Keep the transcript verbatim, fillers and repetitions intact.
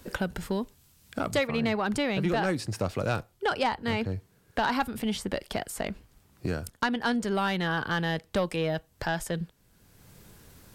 club before. Don't fine. really know what I'm doing. Have you got notes and stuff like that? Not yet, no. Okay. But I haven't finished the book yet, so... Yeah. I'm an underliner and a dog ear person.